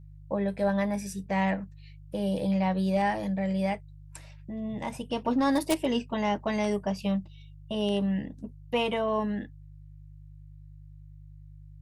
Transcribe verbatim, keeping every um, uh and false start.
o lo que van a necesitar eh, en la vida en realidad. Mm, Así que pues no, no estoy feliz con la, con la educación. Em, pero